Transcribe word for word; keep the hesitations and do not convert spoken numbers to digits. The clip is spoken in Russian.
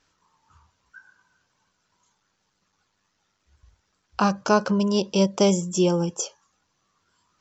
а как мне это сделать